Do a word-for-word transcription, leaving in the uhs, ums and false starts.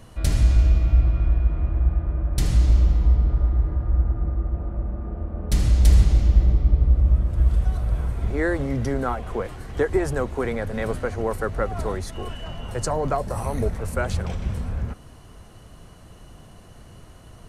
Here, you do not quit. There is no quitting at the Naval Special Warfare Preparatory School. It's all about the humble professional.